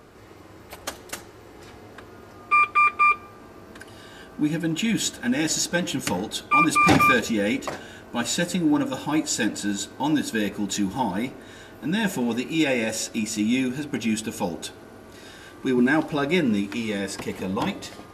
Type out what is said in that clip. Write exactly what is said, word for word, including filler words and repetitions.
We have induced an air suspension fault on this P thirty-eight by setting one of the height sensors on this vehicle too high, and therefore the E A S E C U has produced a fault. We will now plug in the E A S Kicker light